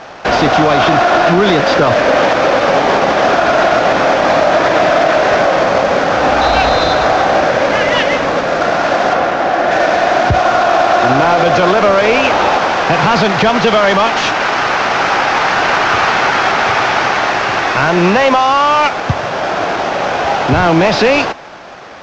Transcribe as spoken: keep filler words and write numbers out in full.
Situation, brilliant stuff. And now the delivery. It hasn't come to very much. And Neymar. Now Messi.